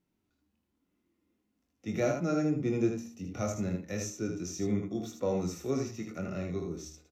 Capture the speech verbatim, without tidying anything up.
Die Gärtnerin bindet die passenden Äste des jungen Obstbaumes vorsichtig an ein Gerüst.